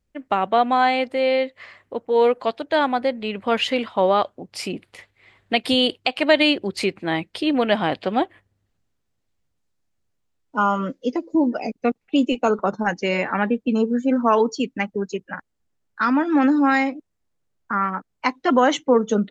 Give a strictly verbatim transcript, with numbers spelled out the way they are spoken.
বাবা মায়েদের ওপর কতটা আমাদের নির্ভরশীল হওয়া উচিত, নাকি একেবারেই উচিত নয়? কি মনে হয় তোমার? আম, এটা খুব একটা ক্রিটিক্যাল কথা যে আমাদের কি নির্ভরশীল হওয়া উচিত নাকি উচিত না। আমার মনে হয় আহ একটা বয়স পর্যন্ত